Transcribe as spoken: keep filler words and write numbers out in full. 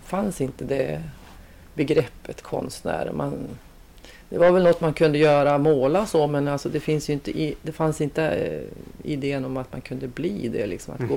fanns inte det begreppet konstnär. Man, det var väl något man kunde göra, måla så, men alltså det finns ju inte i, det fanns inte idén om att man kunde bli det liksom, att mm. gå